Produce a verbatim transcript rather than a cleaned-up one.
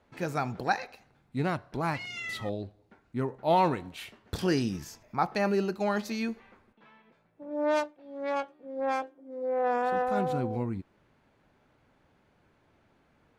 Because I'm black? You're not black, asshole. You're orange. Please. My family look orange to you? Sometimes I worry.